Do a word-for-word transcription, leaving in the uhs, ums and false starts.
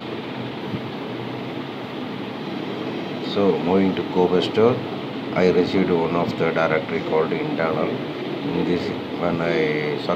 So moving to Kobe store, I received one of the directory called internal. In this, when I